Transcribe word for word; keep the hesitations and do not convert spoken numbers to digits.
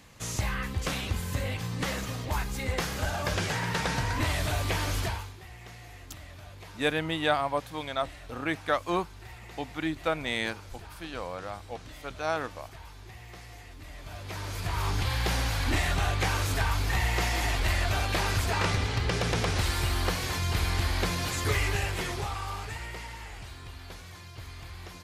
Jeremia, han var tvungen att rycka upp och bryta ner och förgöra och fördärva.